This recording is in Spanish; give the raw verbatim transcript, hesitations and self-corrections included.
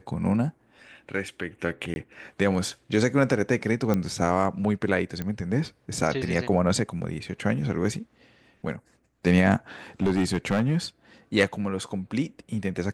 con una respecto a que, digamos, yo saqué una tarjeta de crédito cuando estaba muy peladito, ¿sí me entendés? Estaba, Sí, sí, tenía sí. como, no sé, como dieciocho años, algo así. Bueno, tenía los dieciocho años y ya como los cumplí, intenté